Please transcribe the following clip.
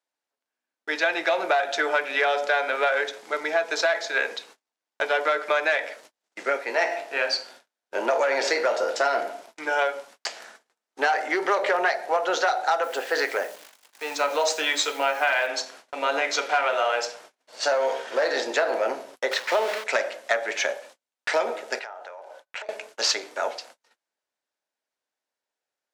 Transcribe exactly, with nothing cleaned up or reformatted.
We'd only gone about two hundred yards down the road when we had this accident, and I broke my neck. You broke your neck? Yes. And not wearing a seatbelt at the time? No. Now, you broke your neck. What does that add up to physically? It means I've lost the use of my hands and my legs are paralysed. So, ladies and gentlemen, it's clunk, click every trip. Clunk the car door, click the seatbelt,